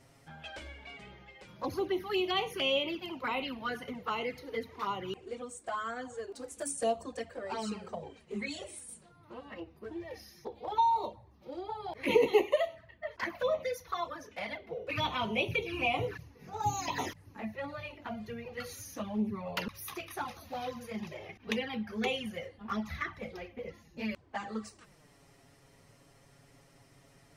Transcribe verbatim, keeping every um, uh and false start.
Also, before you guys say anything, Bridie was invited to this party. Little stars and what's the circle decoration um, called? Wreaths? Oh my goodness. Oh! Oh! I thought this part was edible. We got our naked ham. I feel like I'm doing this so wrong. Stick some cloves in there. We're gonna glaze it. I'll tap it like this. Yeah, that looks